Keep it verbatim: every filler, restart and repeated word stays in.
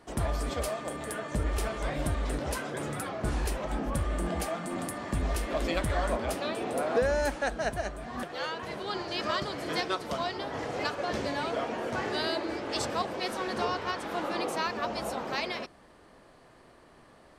Ja, wir wohnen nebenan und sind sehr gute Freunde, Nachbarn, genau. Ähm, ich kaufe mir jetzt noch eine Dauerkarte von Phoenix Hagen, habe jetzt noch keine.